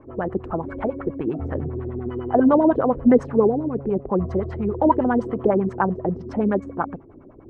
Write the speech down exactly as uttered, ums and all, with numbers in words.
where the dramatic cake would be eaten. And an award of Mister Award would be appointed to organise the games and entertainment that the